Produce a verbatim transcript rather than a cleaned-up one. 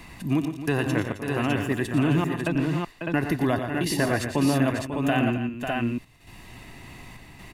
muy deshecho, ¿no? Es decir, no es, no es un artículo aquí, se responde de una forma tan, tan